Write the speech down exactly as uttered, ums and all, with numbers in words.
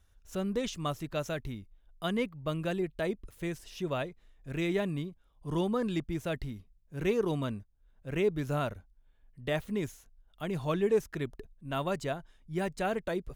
संदेश मासिकासाठी अनेक बंगाली टाइपफेसशिवाय रे यांनी रोमन लिपीसाठी रे रोमन, रे बिझार, डॅफ्निस आणि हॉलिडे स्क्रिप्ट नावाच्या ह्या चार टाइपफेसची